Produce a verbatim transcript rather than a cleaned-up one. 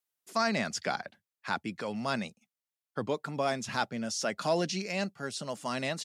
Finance Guide, Happy Go Money. Her book combines happiness psychology and personal finance